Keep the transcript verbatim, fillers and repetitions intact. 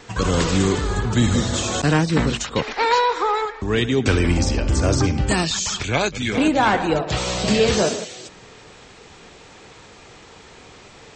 Radio Bivić, Radio Brčko, Radio Televizija Zazim, Daš, Radio, Tri Radio, Prijedor.